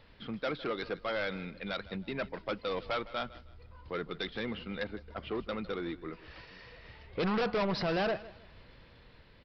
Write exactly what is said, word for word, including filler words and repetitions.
Es un tercio lo que se paga en, en la Argentina por falta de oferta, por el proteccionismo, es, un, es absolutamente ridículo. En un rato vamos a hablar